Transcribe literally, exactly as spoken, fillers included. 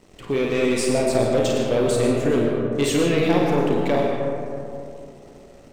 where there is lots of vegetables and fruit. It's really helpful to go.